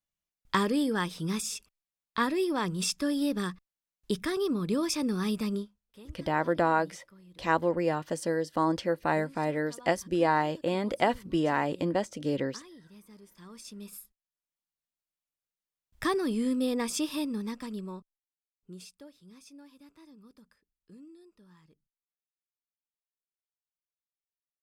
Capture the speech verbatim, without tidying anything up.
あるいは東、あるいは西といえば、いかにも両者の間に Cadaver dogs, cavalry officers, volunteer firefighters, S B I, and F B I investigators. かの有名な詩篇の中にも、西と東の隔たるごとく、うんぬんとある。